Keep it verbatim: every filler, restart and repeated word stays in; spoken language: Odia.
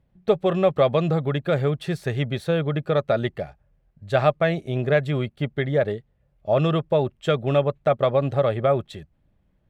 ଗୁରୁତ୍ବପୂର୍ଣ୍ଣ ପ୍ରବନ୍ଧଗୁଡ଼ିକ ହେଉଛି ସେହି ବିଷୟଗୁଡ଼ିକର ତାଲିକା ଯାହା ପାଇଁ ଇଂରାଜୀ ଉଇକିପିଡ଼ିଆରେ ଅନୁରୂପ ଉଚ୍ଚ ଗୁଣବତ୍ତା ପ୍ରବନ୍ଧ ରହିବା ଉଚିତ ।